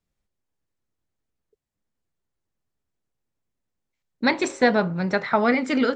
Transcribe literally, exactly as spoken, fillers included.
ما انت السبب، انت هتحوري، انت اللي